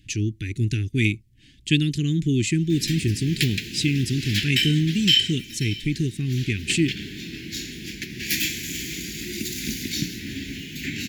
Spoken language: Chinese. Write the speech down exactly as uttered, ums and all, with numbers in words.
主白宫大会。正当特朗普宣布参选总统，现任总统拜登立刻在推特发文表示，